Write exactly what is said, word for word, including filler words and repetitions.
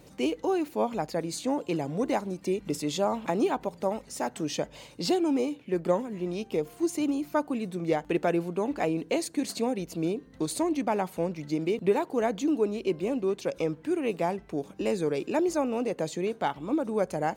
haut et fort la tradition et la modernité de ce genre en y apportant sa touche. J'ai nommé le grand, l'unique Fousseni Fakoli Doumbia. Préparez-vous donc à une excursion rythmée au son du balafon, du djembé, de la kora, du ngoni et bien d'autres, un pur régal pour les oreilles. La mise en onde est assurée par Mamadou Ouattara.